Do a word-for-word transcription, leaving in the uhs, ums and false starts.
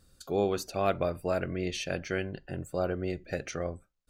The score was tied by Vladimir Shadrin and Vladimir Petrov.